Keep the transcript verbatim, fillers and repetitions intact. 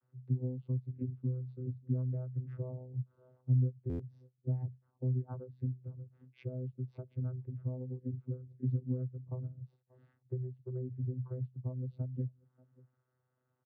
Do all sorts of influences beyond our control, and that this, that, or the other symptom shows that such an uncontrollable influence is at work upon us, then its belief is impressed upon the subject.